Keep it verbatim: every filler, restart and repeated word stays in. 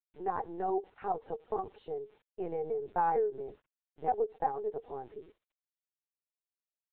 not know how to function in an environment that was founded upon peace.